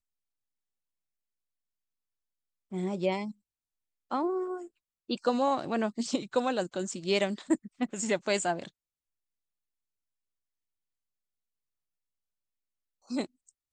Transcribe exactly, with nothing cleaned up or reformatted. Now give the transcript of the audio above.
Ah, ya. Ay, ¿y cómo, bueno, y cómo los consiguieron? Si se puede saber.